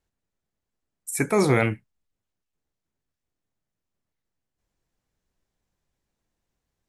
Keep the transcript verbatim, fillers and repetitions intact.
Você tá zoando.